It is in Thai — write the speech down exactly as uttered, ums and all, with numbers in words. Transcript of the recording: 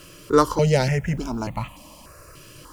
แล้วเขาย้ายให้พี่ไปทำอะไรปะ